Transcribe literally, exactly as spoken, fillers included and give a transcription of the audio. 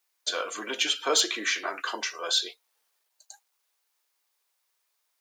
of religious persecution and controversy.